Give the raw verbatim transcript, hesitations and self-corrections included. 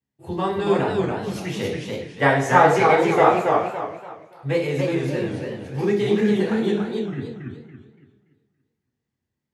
Kullanmayı öğren. Hiçbir şey. Hiçbir şey. Yani sadece ezber ve ezber üzerine. Buradaki en kritik